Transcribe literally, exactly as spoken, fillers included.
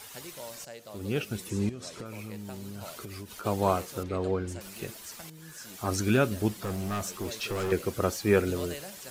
Внешность у нее, скажем, мягко жутковатая довольно-таки, а взгляд будто насквозь человека просверливает.